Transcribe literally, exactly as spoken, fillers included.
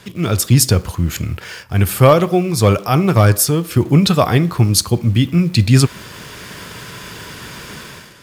als Riester prüfen. Eine Förderung soll Anreize für untere Einkommensgruppen bieten, die diese